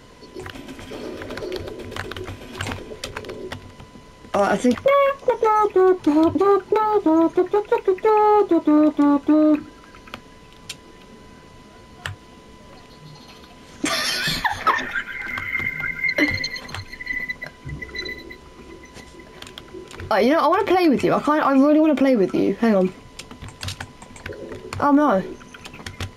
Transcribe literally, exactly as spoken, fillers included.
Oh, I think... Oh, you know, I want to play with you. I can't. I really want to play with you. Hang on. Oh no.